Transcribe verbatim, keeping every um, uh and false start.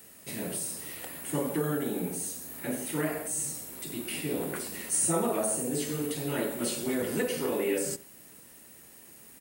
from burnings and threats to be killed. Some of us in this room tonight must wear literally a